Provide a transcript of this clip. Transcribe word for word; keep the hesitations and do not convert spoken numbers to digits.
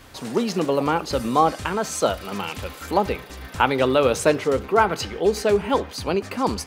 reasonable amounts of mud and a certain amount of flooding. Having a lower centre of gravity also helps when it comes